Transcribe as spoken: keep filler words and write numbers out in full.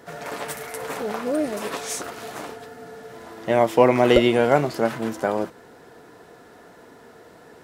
E a forma Lady Gaga nos trajo esta otra.